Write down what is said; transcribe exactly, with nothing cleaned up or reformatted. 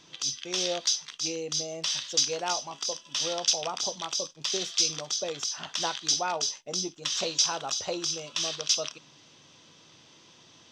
You feel? Yeah, man. So get out my fucking grill before I put my fucking fist in your face. Knock you out, and you can taste how the pavement motherfucking